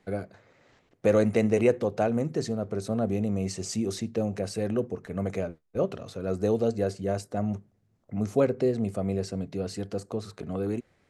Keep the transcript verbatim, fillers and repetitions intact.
Haga- Pero entendería totalmente si una persona viene y me dice sí o sí tengo que hacerlo porque no me queda de otra. O sea, las deudas ya, ya están muy fuertes, mi familia se ha metido a ciertas cosas que no debería.